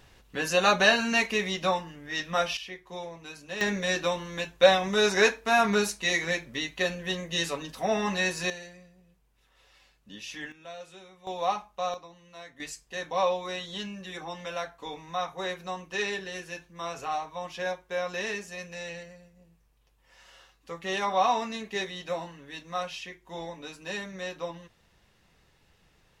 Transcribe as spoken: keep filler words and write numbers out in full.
Mais elle a belle nek evidon, vid ma cheko neus ne medon, met permeus gret permeus kegret, biken vingiz an itron eze. Dichul la ze vo ar pardon, a gwiske brao e yin du hon, me la kom ar c'hwef nan telezet, maz avan cher per les enet. Toke ar brao nink evidon, vid ma cheko neus ne medon.